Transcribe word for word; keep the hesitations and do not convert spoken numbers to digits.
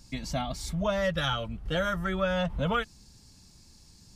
It's out, I swear down. They're everywhere. They won't